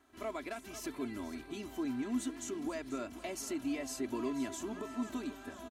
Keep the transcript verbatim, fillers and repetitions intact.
Prova gratis con noi. Info e news sul web s d s bologna sub punto it.